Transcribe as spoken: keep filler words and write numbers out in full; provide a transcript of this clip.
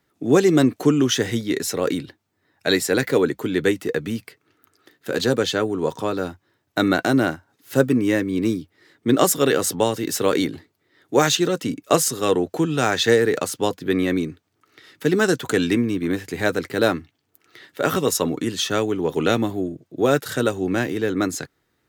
ولمن كل شهي إسرائيل؟ أليس لك ولكل بيت أبيك؟ فأجاب شاول وقال: أما أنا فبنياميني من أصغر أسباط إسرائيل، وعشيرتي أصغر كل عشائر أسباط بنيامين، فلماذا تكلمني بمثل هذا الكلام؟ فأخذ صموئيل شاول وغلامه وأدخلهما إلى المنسك.